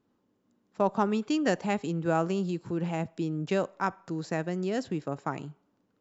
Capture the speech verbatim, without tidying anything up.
for committing the theft in dwelling he could have been jailed up to seven years with a fine